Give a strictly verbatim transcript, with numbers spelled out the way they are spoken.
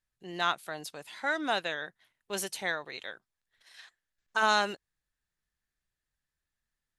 not friends with. Her mother was a tarot reader. Um,